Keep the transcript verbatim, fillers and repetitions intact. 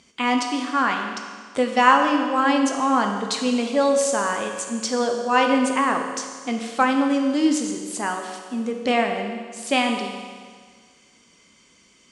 And behind, the valley winds on between the hillsides until it widens out and finally loses itself in the barren, sandy